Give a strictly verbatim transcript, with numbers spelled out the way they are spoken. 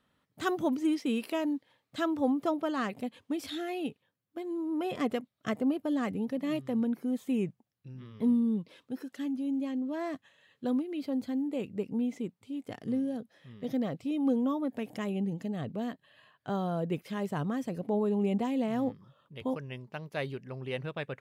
ทำผมสีๆกันทำผมทรงประหลาดกันไม่ใช่มันไม่อาจจะอาจจะไม่ประหลาดอย่างนี้ก็ได้แต่มันคือสิทธิ์อืมมันคือการยืนยันว่าเราไม่มีชนชั้นเด็กเด็กมีสิทธิ์ที่จะเลือกในขณะที่เมืองนอกมันไปไกลกันถึงขนาดว่าเอ่อเด็กชายสามารถใส่กระโปรงไปโรงเรียนได้แล้วเด็กคนนึงตั้งใจหยุดโรงเรียนเพื่อไปประ